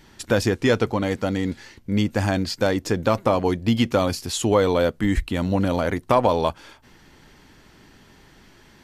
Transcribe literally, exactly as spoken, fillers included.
Tällaisia tietokoneita, niin niitähän sitä itse dataa voi digitaalisesti suojella ja pyyhkiä monella eri tavalla.